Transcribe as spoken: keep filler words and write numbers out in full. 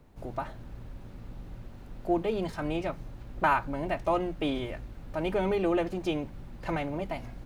กูปะกูได้ยินคำนี้จากปากมึงตั้งแต่ต้นปีตอนนี้กูยังไม่รู้เลยว่าจริงๆทำไมมึงไม่แต่ง